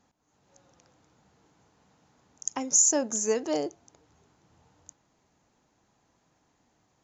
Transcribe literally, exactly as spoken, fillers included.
i'm so exhibit